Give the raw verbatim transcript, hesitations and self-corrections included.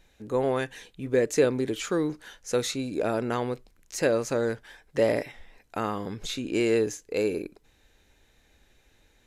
going. You better tell me the truth. So she, uh, Nama tells her that um, she is a